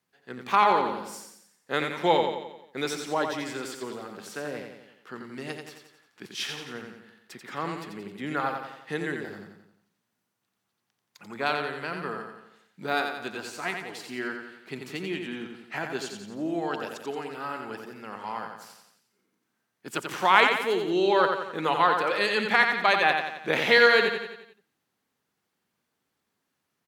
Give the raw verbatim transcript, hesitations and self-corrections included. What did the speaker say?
and powerless, end quote. And this is why Jesus goes on to say, permit the children to come to me. Do not hinder them. And we got to remember that the disciples here continue to have this war that's going on within their hearts. It's a prideful war in the heart, impacted by that, the Herod